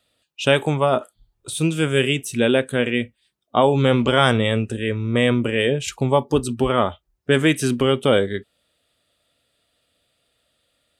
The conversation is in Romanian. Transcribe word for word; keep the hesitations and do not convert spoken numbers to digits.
Și aia cumva sunt veverițele alea care au membrane între membre și cumva pot zbura. Veverițe zburătoare, cred.